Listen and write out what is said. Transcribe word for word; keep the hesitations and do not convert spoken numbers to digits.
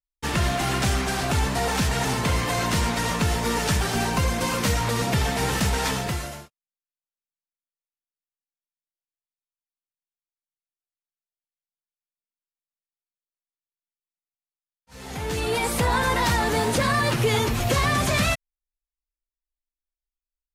위해서라면 저 끝까지